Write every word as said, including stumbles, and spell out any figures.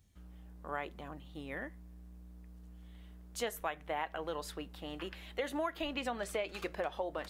right down here. Just like that, a little sweet candy. There's more candies on the set. You could put a whole bunch